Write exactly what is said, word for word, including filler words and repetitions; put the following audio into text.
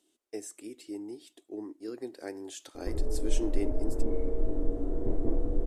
Es geht hier nicht um irgendeinen Streit zwischen den Institutionen.